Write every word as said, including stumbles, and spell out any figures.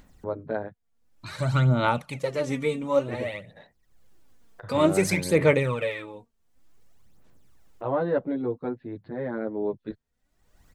बनता है। आपकी चाचा जी भी इन्वॉल्व है? कौन सी हाँ सीट से है। खड़े हो रहे हैं वो? हमारी अपनी लोकल सीट है यहाँ, वो